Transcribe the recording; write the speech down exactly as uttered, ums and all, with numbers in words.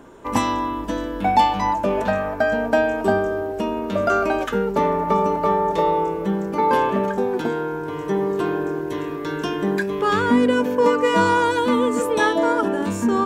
Bei der Vogel